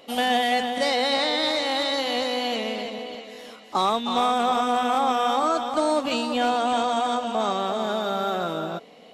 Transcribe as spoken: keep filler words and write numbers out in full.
अम्मा तो भी